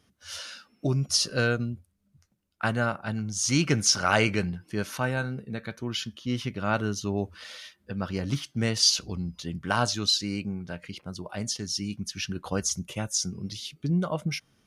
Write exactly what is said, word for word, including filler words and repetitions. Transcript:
und ähm, einer, einem Segensreigen. Wir feiern in der katholischen Kirche gerade so äh, Maria Lichtmess und den Blasiussegen. Da kriegt man so Einzelsegen zwischen gekreuzten Kerzen. Und ich bin auf dem